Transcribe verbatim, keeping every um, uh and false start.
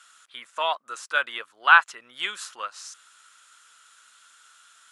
He thought the study of Latin useless.